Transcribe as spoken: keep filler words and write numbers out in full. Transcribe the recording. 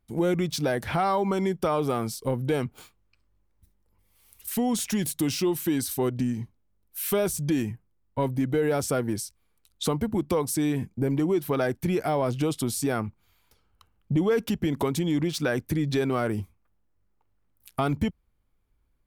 wey reach like how many thousands of dem full street to show face for di first day of di burial service. Some pipo tok say dem dey wait for like three hours just to see am. Di wakekeeping continue reach like three January, and pipo